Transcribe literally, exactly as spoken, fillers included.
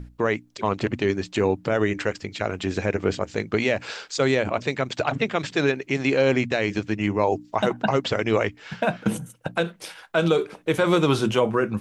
great time to be doing this job. Very interesting challenges ahead of us, I think. But yeah, so yeah, I think I'm st- I think I'm still in, in the early days of the new role. I hope I hope so anyway. and and look, if ever there was a job written